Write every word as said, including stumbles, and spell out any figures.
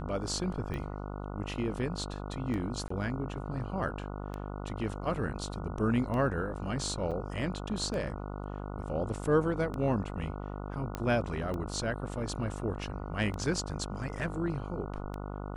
by the sympathy which he evinced to use the language of my heart, to give utterance to the burning ardor of my soul, and to say, with all the fervor that warmed me, how gladly I would sacrifice my fortune, my existence, my every hope,